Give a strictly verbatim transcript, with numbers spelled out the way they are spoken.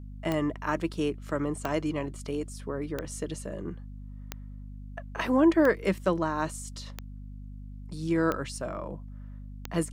and advocate from inside the United States where you're a citizen. I wonder if the last year or so has